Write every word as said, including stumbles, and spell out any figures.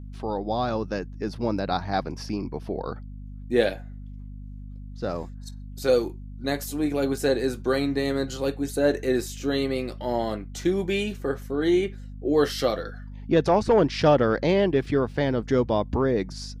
for a while that is one that I haven't seen before. Yeah. So. So next week, like we said, is Brain Damage. Like we said, it is streaming on Tubi for free or Shudder. Yeah, it's also on Shudder, and if you're a fan of Joe Bob Briggs,